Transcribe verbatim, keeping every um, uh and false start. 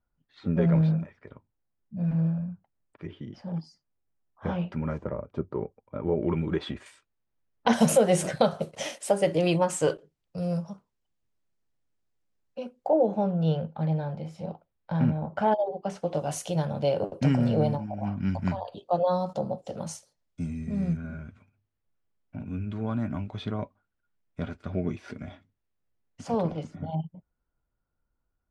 しんどいかもしれないですけど、うん、ぜひやってもらえたら、ちょっと、はい、俺も嬉しいです。あ、そうですか。させてみます。うん、結構本人、あれなんですよ。あの、うん、体を動かすことが好きなので、特に上の子は。だからいいかなと思ってます。えーうん、運動はね、何かしらやられた方がいいですよね。そうですね。